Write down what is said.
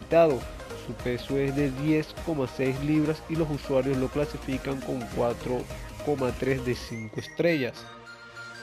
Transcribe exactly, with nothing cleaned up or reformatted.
Su peso es de diez coma seis libras y los usuarios lo clasifican con cuatro coma tres de cinco estrellas.